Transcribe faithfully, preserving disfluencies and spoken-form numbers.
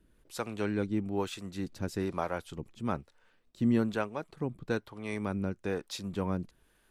협상 전략이 무엇인지 자세히 말할 수는 없지만 김 위원장과 트럼프 대통령이 만날 때 진정한